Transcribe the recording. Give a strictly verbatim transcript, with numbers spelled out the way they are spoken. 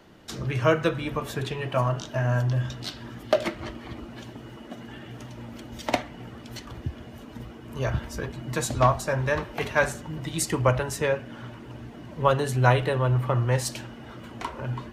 We heard the beep of switching it on, and yeah, so it just locks, and then it has these two buttons here. One is light and one for mist.